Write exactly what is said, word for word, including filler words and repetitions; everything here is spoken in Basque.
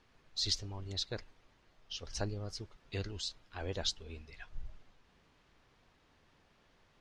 Sistema honi esker, sortzaile batzuk erruz aberastu egin dira.